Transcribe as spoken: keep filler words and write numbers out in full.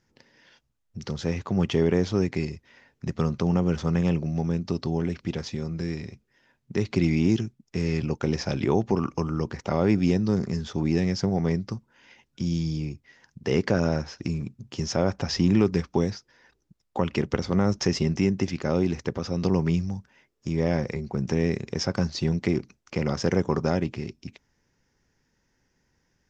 Entonces es como chévere eso de que de pronto una persona en algún momento tuvo la inspiración de, de escribir eh, lo que le salió por, o lo que estaba viviendo en, en su vida en ese momento y décadas y quién sabe hasta siglos después, cualquier persona se siente identificado y le esté pasando lo mismo y vea, encuentre esa canción que, que lo hace recordar y que, y